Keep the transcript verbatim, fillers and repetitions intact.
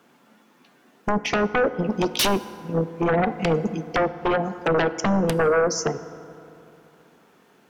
He traveled in Egypt, Nubia, and Ethiopia, collecting minerals and